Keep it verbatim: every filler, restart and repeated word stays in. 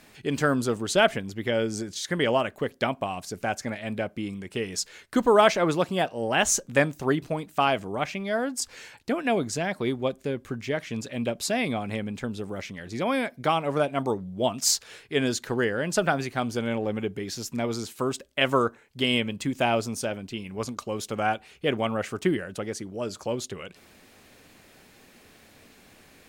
in terms of receptions, because it's just going to be a lot of quick dump-offs if that's going to end up being the case. Cooper Rush, I was looking at less than three point five rushing yards. Don't know exactly what the projections end up saying on him in terms of rushing yards. He's only gone over that number once in his career, and sometimes he comes in on a limited basis, and that was his first ever game in two thousand seventeen. Wasn't close to that. He had one rush for two yards, so I guess he was close to it.